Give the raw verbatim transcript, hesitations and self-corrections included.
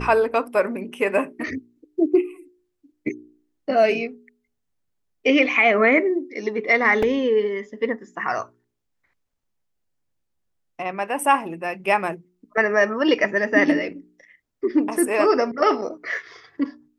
حلك اكتر من كده. طيب، ايه الحيوان اللي بيتقال عليه سفينة الصحراء؟ آه، ما ده سهل، ده الجمل. انا ما بقول لك اسئله سهله دايما. ست أسئلة. سودة، برافو.